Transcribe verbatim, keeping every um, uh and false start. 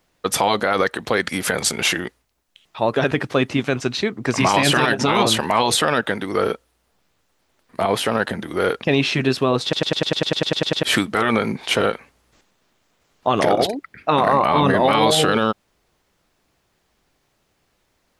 A tall guy that could play defense and shoot. Tall guy that could play defense and shoot because he Miles stands on Turner, his Miles, own. Miles Turner can do that. Miles Turner can do that. Can he shoot as well as Chet? Shoot better than Chet. On all? Uh, I on mean, all. Miles Turner.